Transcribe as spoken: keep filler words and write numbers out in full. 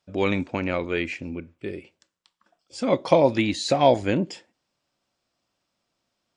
boiling point elevation would be. So I'll call the solvent